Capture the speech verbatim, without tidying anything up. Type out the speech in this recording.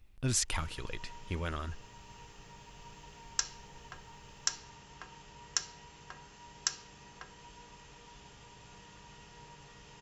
Let us calculate, he went on.